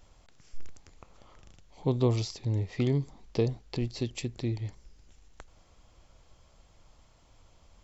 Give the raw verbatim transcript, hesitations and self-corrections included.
художественный фильм т тридцать четыре